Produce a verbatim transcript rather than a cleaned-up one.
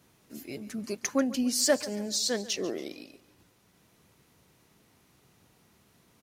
into the twenty-second century.